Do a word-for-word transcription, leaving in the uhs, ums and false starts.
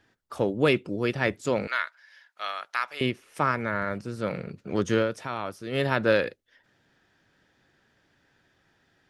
口味不会太重，那呃搭配饭啊这种，我觉得超好吃，因为它的